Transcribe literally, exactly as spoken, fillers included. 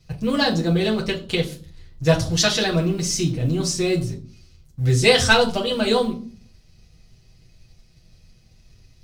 תנו להם, זה גם יהיה להם יותר כיף. זה התחושה שלהם, אני משיג, אני עושה את זה. וזה אחד הדברים היום,